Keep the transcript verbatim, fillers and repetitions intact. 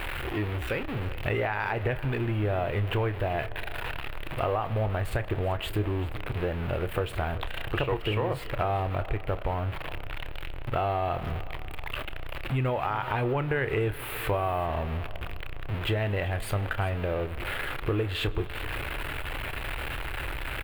is insane. Yeah, I definitely uh, enjoyed that a lot more my second watch through than uh, the first time. A couple sure, things sure. Um, I picked up on. Um, you know, I, I wonder if um, Janet has some kind of relationship with